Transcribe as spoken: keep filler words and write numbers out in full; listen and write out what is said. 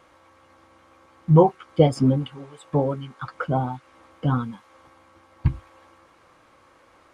Mope Desmond was born in Accra, Ghana.